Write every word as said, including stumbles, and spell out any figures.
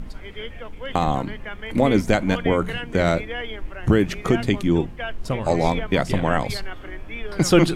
Um, one is that network, that bridge could take you somewhere along, yeah, somewhere else. So,